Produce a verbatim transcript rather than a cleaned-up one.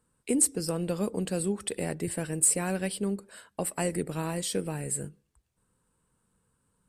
Insbesondere untersuchte er Differentialrechnung auf algebraische Weise.